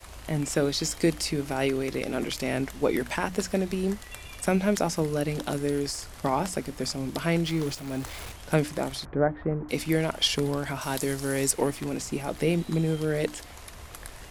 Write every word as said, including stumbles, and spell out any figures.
And so it's just good to evaluate it and understand what your path is going to be. Sometimes also letting others cross, like if there's someone behind you or someone coming from the opposite direction. If you're not sure how high the river is, or if you want to see how they maneuver it,